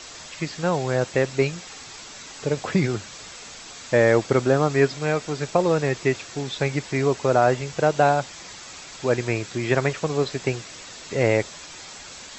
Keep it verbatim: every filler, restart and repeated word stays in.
Difícil não, é até bem tranquilo. É, o problema mesmo é o que você falou, né? Ter tipo o sangue frio, a coragem para dar o alimento. E geralmente quando você tem é,